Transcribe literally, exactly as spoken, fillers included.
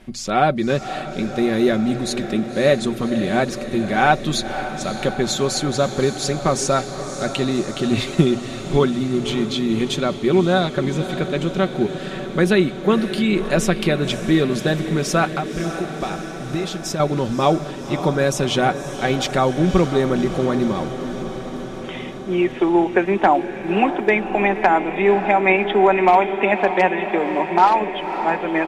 A gente sabe, né? Quem tem aí amigos que tem pets ou familiares que tem gatos, sabe que a pessoa, se usar preto sem passar aquele, aquele rolinho de, de retirar pelo, né? A camisa fica até de outra cor. Mas aí, quando que essa queda de pelos deve começar a preocupar? Deixa de ser algo normal e começa já a indicar algum problema ali com o animal? Isso, Lucas. Então, muito bem comentado, viu? Realmente o animal ele tem essa perda de pelo normal, de mais ou menos